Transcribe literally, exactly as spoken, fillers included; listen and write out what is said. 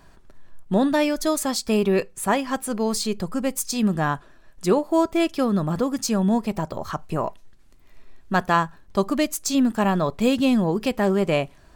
問題を調査している再発防止特別チームが情報提供の窓口を設けたと発表。また、特別チームからの提言を受けた上で、